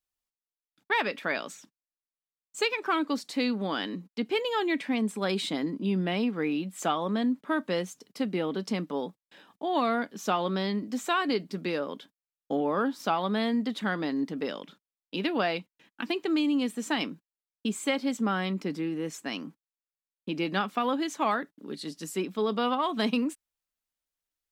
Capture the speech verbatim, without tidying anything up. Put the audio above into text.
Rabbit trails. Second Chronicles two one. Depending on your translation, you may read Solomon purposed to build a temple, or Solomon decided to build, or Solomon determined to build. Either way, I think the meaning is the same. He set his mind to do this thing. He did not follow his heart, which is deceitful above all things.